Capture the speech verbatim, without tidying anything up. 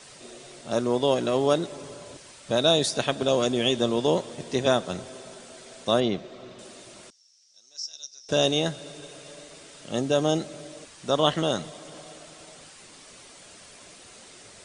الوضوء الأول فلا يستحب له أن يعيد الوضوء اتفاقا. طيب، المسألة الثانية عند من؟ عبد الرحمن.